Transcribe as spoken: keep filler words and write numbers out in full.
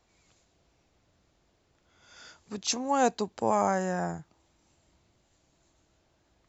почему я тупая